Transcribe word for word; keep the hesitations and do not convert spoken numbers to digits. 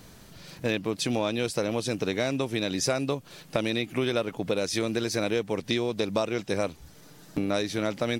En el próximo año estaremos entregando, finalizando, también incluye la recuperación del escenario deportivo del barrio El Tejar. Adicional también